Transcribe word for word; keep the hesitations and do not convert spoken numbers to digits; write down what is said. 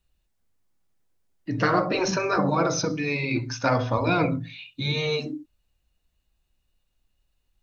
E estava pensando agora sobre o que você estava falando, e